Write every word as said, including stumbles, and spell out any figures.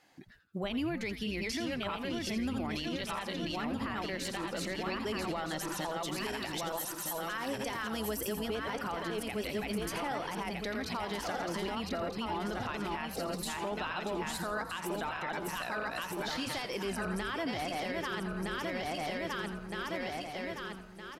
When you are drinking your tea or coffee in the morning, you just added one powder scoop of Great Lakes Wellness Collagen. I definitely was a bit of collagen until I had dermatologist Doctor Whitney Bowe on the podcast. So scroll back, her Ask the Doctor episode. She said it is not a myth. There is not a myth. There is not a myth. There is not a myth.